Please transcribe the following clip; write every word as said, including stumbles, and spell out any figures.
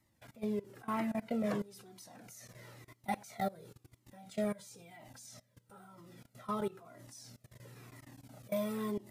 And I recommend these websites: Xheli, Niger R C X, um, Poly Parts, and